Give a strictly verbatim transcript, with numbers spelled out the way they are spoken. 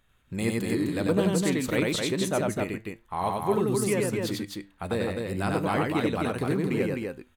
நேத்து Lebanon style fried chicken சாப்பிட்டேன். அவ்வளவு ருசியா இருந்துச்சு. அத என்னால வாழ்க்கையில மறக்கவே முடியாது.